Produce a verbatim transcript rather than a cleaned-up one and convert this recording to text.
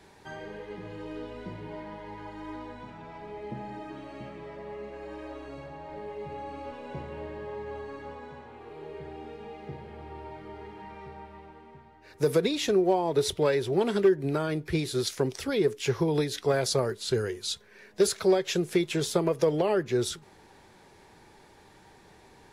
The Venetian wall displays one hundred nine pieces from three of Chihuly's glass art series. This collection features some of the largest